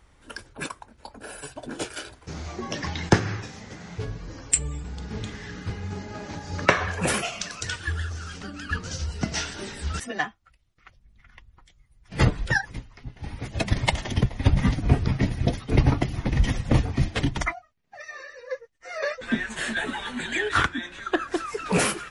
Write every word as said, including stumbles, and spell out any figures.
Bismillah.